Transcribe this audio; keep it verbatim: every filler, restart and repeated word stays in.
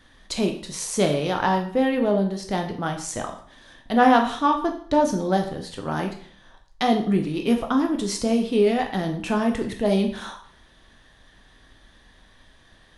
take to say I very well understand it myself, and I have half a dozen letters to write, and really, if I were to stay here and try to explain...